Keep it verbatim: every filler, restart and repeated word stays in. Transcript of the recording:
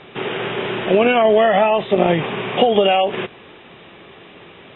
I went in our warehouse and I pulled it out.